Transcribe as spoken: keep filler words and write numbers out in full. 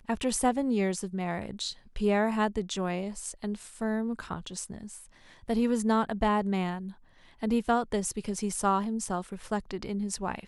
After seven years of marriage, Pierre had the joyous and firm consciousness that he was not a bad man, and he felt this because he saw himself reflected in his wife.